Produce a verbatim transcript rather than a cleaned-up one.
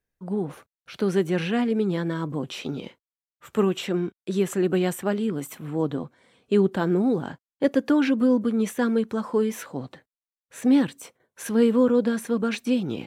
Гуф, что задержали меня на обочине. Впрочем, если бы я свалилась в воду и утонула, это тоже был бы не самый плохой исход. Смерть — своего рода освобождение.